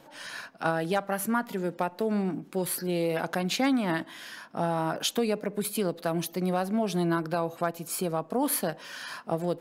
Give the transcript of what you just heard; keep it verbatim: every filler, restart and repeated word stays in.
я просматриваю потом после окончания, что я пропустила, потому что невозможно иногда ухватить все вопросы. Вот.